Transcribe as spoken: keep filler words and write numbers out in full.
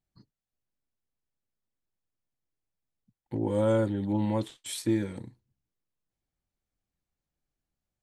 Ouais, mais bon, moi, tu sais, euh,